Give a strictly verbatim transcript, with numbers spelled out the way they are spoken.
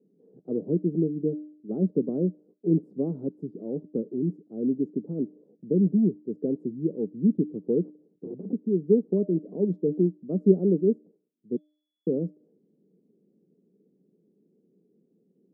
Aber heute sind wir wieder live dabei und zwar hat sich auch bei uns einiges getan. Wenn du das Ganze hier auf YouTube verfolgst, dann wird es dir sofort ins Auge stechen, was hier anders ist. Wenn du hörst,